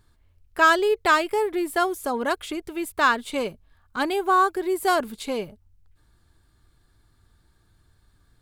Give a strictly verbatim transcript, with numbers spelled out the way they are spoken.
કાલી tiger reserve સંરક્ષિત વિસ્તાર છે અને વાઘ રિઝર્વ છે.